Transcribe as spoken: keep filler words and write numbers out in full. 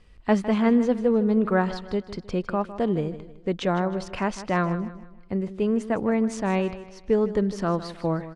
As the hands of the women grasped it to take off the lid, the jar was cast down, and the things that were inside spilled themselves forth.